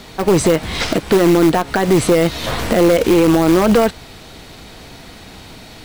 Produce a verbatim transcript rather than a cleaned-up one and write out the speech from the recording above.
কইছে একটু এমন ধাক্কা দিছে তাহলে এমনও ধর